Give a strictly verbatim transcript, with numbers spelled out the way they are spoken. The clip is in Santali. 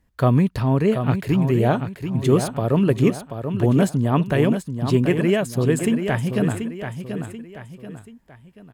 ᱠᱟᱹᱢᱤ ᱴᱷᱟᱶ ᱨᱮ ᱟᱹᱠᱷᱨᱤᱧ ᱨᱮᱭᱟᱜ ᱡᱚᱥ ᱯᱟᱨᱚᱢ ᱞᱟᱹᱜᱤᱫ ᱵᱳᱱᱟᱥ ᱧᱟᱢ ᱛᱟᱭᱚᱢ ᱡᱮᱜᱮᱫ ᱨᱮᱭᱟᱜ ᱥᱚᱨᱮᱥᱤᱧ ᱛᱟᱦᱮᱸ ᱠᱟᱱᱟ ᱾